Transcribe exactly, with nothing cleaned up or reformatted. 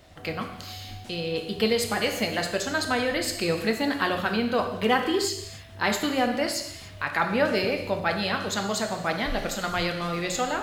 ¿Por qué no? Eh, ¿Y qué les parece? Las personas mayores que ofrecen alojamiento gratis a estudiantes a cambio de compañía, pues ambos se acompañan, la persona mayor no vive sola,